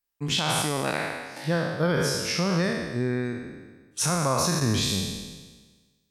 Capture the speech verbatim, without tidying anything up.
şahsi olarak. Ya evet, şöyle e, sen bahsetmiştin.